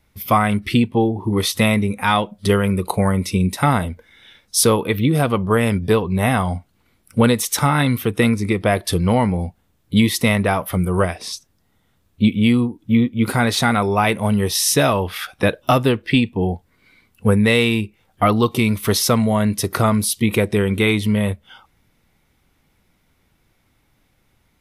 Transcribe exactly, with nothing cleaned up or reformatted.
find people who are standing out during the quarantine time. So if you have a brand built now, when it's time for things to get back to normal, you stand out from the rest. You, you, you, you kind of shine a light on yourself that other people, when they are looking for someone to come speak at their engagement